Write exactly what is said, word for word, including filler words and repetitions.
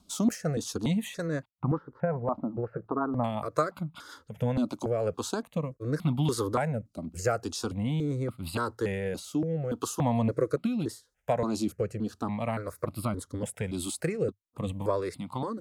Сумщини, з Чернігівщини, тому що це, власне, була секторальна атака, тобто вони атакували по сектору, у них не було завдання там взяти Чернігів, взяти Суми, по Сумам вони прокатились, пару разів потім їх там реально в партизанському стилі зустріли, розбивали їхні колони,